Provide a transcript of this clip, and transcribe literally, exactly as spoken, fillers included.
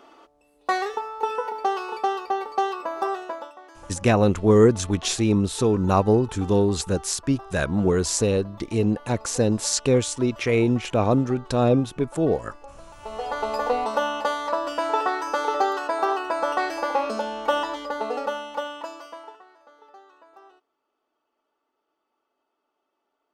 His gallant words, which seem so novel to those that speak them, were said in accents scarcely changed a hundred times before.